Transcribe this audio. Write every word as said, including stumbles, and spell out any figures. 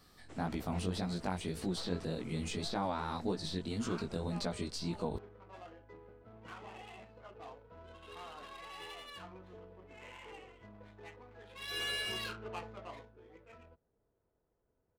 那比方说像是大学附设的语言学校啊，或者是连锁的德文教学机构。